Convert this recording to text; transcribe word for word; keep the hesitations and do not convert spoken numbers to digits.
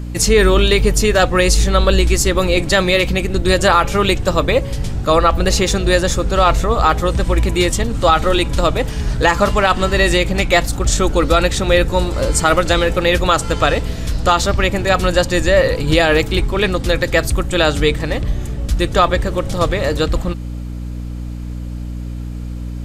Role লিখেছি, তারপর registration number লিখেছি এবং এক্সাম ইয়ার এখানে কিন্তু দুই হাজার আঠারো লিখতে হবে, কারণ আপনাদের সেশন দুই হাজার সতেরো আঠেরো আঠেরোতে পরীক্ষা দিয়েছেন, তো আঠেরো লিখতে হবে। লেখার পরে আপনাদের এই যে এখানে ক্যাপস কোড শো করবে, অনেক সময় এরকম সার্ভার জ্যামের কারণে এরকম আসতে পারে। তো আসার পরে এখান থেকে আপনারা জাস্ট এই যে হিয়ারে ক্লিক করলে নতুন একটা ক্যাপস কোড চলে আসবে এখানে। তো একটু অপেক্ষা করতে হবে যতক্ষণ